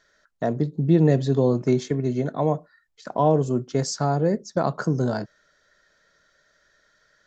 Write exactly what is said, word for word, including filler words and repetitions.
Yani bir, bir nebze de olsa değişebileceğini, ama işte arzu, cesaret ve akıllı galiba.